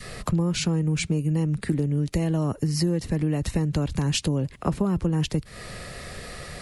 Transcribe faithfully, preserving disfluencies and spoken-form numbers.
Ma sajnos még nem különült el a zöld felület fenntartástól. A faápolást egy